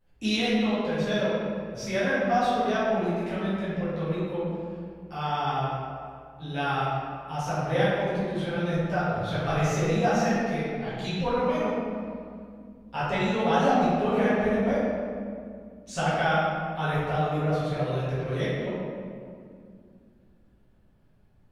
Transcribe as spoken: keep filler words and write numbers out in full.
Y esto, tercero, cierra el paso ya políticamente en Puerto Rico a la Asamblea Constitucional de Estado. O sea, parecería ser que aquí por lo menos ha tenido varias victorias el P N P. Saca al Estado Libre Asociado de este proyecto.